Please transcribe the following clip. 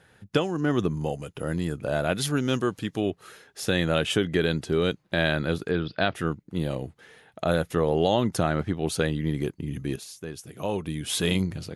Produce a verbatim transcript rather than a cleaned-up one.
don't remember the moment or any of that. I just remember people saying that I should get into it. And it was, it was after, you know, after a long time of people saying you need to get, you need to be, a, they just think, oh, do you sing? I was like,